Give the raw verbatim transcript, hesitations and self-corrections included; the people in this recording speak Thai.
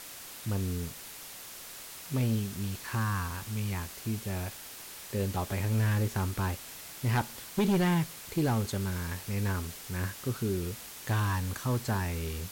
มันไม่มีค่าไม่อยากที่จะเดินต่อไปข้างหน้าด้วยซ้ำไปนะครับวิธีแรกที่เราจะมาแนะนำนะก็คือการเข้าใจ